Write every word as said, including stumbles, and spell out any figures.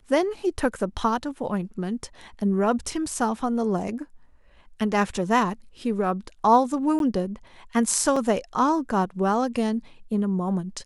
Then he took the pot of ointment and rubbed himself on the leg, and after that he rubbed all the wounded, and so they all got well again in a moment.